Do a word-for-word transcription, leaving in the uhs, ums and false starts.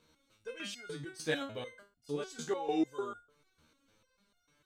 The mission is a good stat book, so let's just go over